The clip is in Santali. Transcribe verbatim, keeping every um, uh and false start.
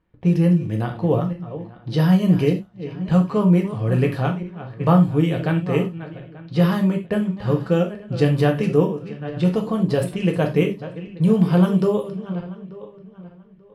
ᱛᱤᱨᱮᱱ ᱢᱮᱱᱟᱜ ᱠᱚᱣᱟ ᱡᱟᱦᱟᱸᱭᱮᱱ ᱜᱮ ᱴᱷᱟᱹᱣᱠᱟᱹ ᱢᱤᱫ ᱦᱚᱲ ᱞᱮᱠᱷᱟ ᱵᱟᱝ ᱦᱩᱭ ᱟᱠᱟᱱᱛᱮ ᱡᱟᱦᱟᱸᱭ ᱢᱤᱫᱴᱟᱝ ᱴᱷᱟᱹᱣᱠᱟᱹ ᱡᱚᱱᱡᱟᱹᱛᱤ ᱫᱚ ᱡᱚᱛᱚᱠᱷᱚᱱ ᱡᱟᱹᱥᱛᱤ ᱞᱮᱠᱟᱛᱮ ᱧᱩᱢ ᱦᱟᱞᱟᱝ ᱫᱚ